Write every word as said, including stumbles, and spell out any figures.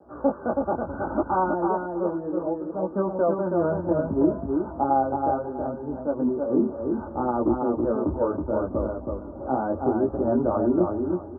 Uh, yeah, yeah, the Psycho Shelter here in Saint Luke, uh, started in nineteen seventy-eight. Uh, we take care, of course, of both, uh, kids and doggies.